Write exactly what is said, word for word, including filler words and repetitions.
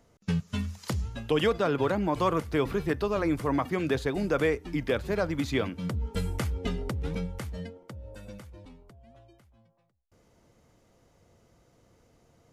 Toyota Alborán Motor te ofrece toda la información de Segunda B y Tercera División.